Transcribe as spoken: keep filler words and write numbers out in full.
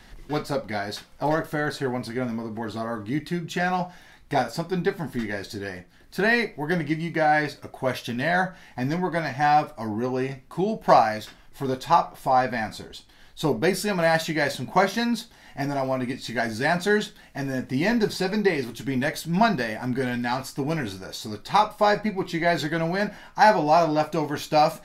What's up, guys? Elric Ferris here once again on the Motherboards dot org YouTube channel. Got something different for you guys today. Today, we're going to give you guys a questionnaire, and then we're going to have a really cool prize for the top five answers. So basically, I'm going to ask you guys some questions, and then I want to get you guys' answers. And then at the end of seven days, which will be next Monday, I'm going to announce the winners of this. So the top five people which you guys are going to win, I have a lot of leftover stuff